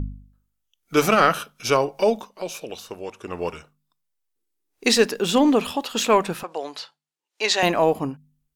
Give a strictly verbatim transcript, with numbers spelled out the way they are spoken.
De vraag zou ook als volgt verwoord kunnen worden. Is het zonder God gesloten verbond in zijn ogen